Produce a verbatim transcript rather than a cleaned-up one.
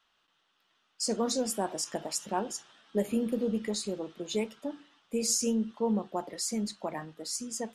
Segons les dades cadastrals, la finca d'ubicació del projecte té cinc coma quatre-cents quaranta-sis hectàrees.